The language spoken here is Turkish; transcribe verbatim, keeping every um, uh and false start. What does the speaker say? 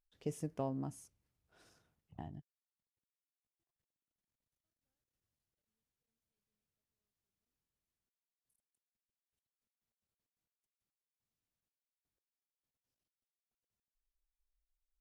Kesinlikle olmaz. Yani.